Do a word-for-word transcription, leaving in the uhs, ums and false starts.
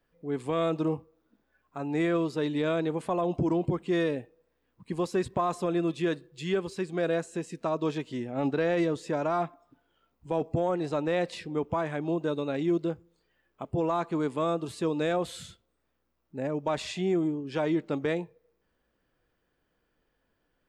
o Evandro, a Neuza, a Eliane. Eu vou falar um por um porque o que vocês passam ali no dia a dia, vocês merecem ser citados hoje aqui. A Andréia, o Ceará, o Valpones, a Nete, o meu pai Raimundo e a dona Hilda, a Polaca e o Evandro, o seu Nelson, né, o Baixinho e o Jair também.